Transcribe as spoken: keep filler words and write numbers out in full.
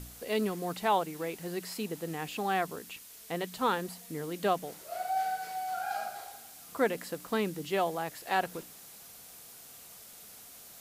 The annual mortality rate has exceeded the national average, and at times nearly double. Critics have claimed the jail lacks adequate